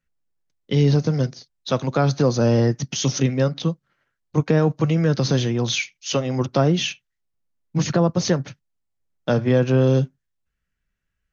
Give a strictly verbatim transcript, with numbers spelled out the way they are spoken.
Exatamente. Só que no caso deles é tipo sofrimento porque é o punimento, ou seja, eles são imortais, vão ficar lá para sempre. A ver, eh,